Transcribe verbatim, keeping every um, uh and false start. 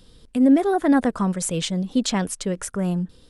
In the middle of another conversation, he chanced to exclaim,